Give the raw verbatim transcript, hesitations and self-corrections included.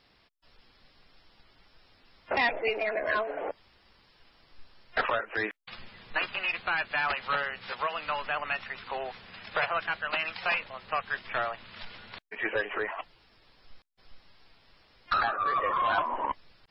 Flat three Valley Road. Flat three. nineteen eighty-five Valley Road, the Rolling Knolls Elementary School. For a helicopter landing site on Talk Group Charlie. two thirty-three.